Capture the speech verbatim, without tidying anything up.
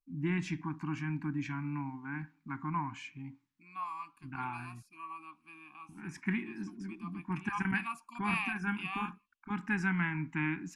dieci quattrocentodiciannove, la conosci? No, anche quella Dai. adesso la vado a vedere, a Eh, Scri- sentire s- subito perché l'ho corteseme- appena scoperti, cortesem- eh. cor- cortesemente